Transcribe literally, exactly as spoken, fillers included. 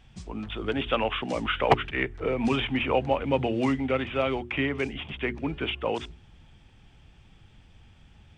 Und wenn ich dann auch schon mal im Stau stehe, äh, muss ich mich auch mal immer beruhigen, dass ich sage, okay, wenn ich nicht der Grund des Staus bin,